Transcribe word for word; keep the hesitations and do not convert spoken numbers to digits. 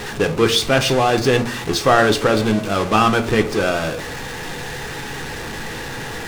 that Bush specialized in. As far as President Obama picked uh,